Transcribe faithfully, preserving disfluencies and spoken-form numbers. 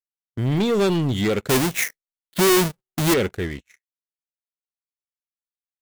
Милан Еркович, Кей Еркович.